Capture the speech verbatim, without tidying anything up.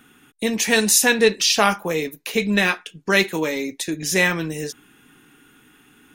In Transcendent, Shockwave kidnapped Breakaway to examine his